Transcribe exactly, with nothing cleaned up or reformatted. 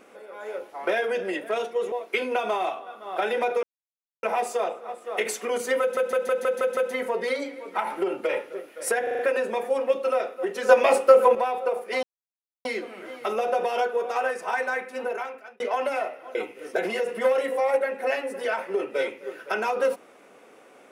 Bear with me. First was what? Innama kalimatul hasr, exclusivity for the Ahlul Bayt. Second is maf'ul mutlaq, which is a master from bab taf'eel. Allah Tabarak wa Ta'ala is highlighting the rank and the honor that He has purified and cleansed the Ahlul Bayt. And now this